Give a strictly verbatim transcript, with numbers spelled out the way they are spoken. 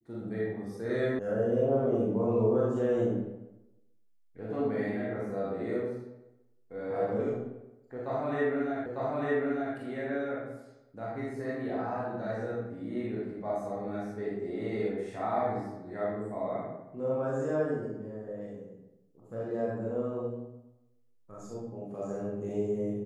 Tudo bem com você? E aí, meu amigo, boa noite, e aí? Eu tô bem, né? Graças a Deus. É, o que eu, o Aí, que eu tava lembrando, a- eu tava lembrando aqui era daquele seriado das antigas que passavam no S B T, o Chaves, já ouviu falar? não, mas e aí? É, feriadão, passou como, fazendo o quê?